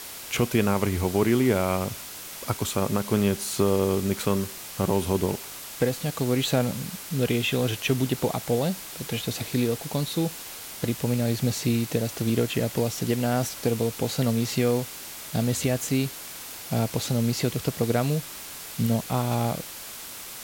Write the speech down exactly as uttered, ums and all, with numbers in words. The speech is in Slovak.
čo tie návrhy hovorili a ako sa nakoniec Nixon rozhodol. Presne ako hovoríš, sa riešilo, že čo bude po Apole, pretože to sa chýlilo ku koncu. Pripomínali sme si teraz to výročie Apollo sedemnásť, ktoré bolo poslednou misiou na mesiaci a poslednou misiou tohto programu. No a